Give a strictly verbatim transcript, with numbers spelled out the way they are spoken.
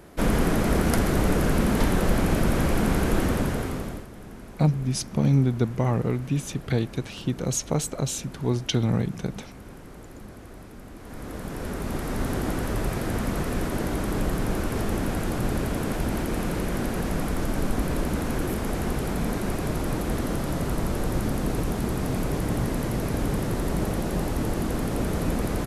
At this point the barrel dissipated heat as fast as it was generated.